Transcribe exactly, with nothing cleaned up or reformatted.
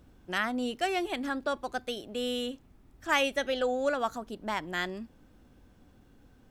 นานี่ก็ยังเห็นทำตัวปกติดีใครจะไปรู้ล่ะว่าเขาคิดแบบนั้น